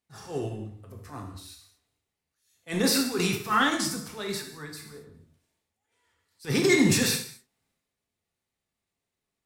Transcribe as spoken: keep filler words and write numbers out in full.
hold of a promise. And this is what he finds the place where it's written. So he didn't just